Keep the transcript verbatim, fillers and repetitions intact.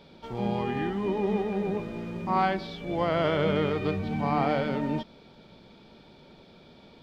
For you, I swear the time's